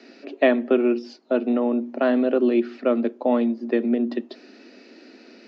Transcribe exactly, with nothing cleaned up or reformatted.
Emperors are known primarily from the coins they minted.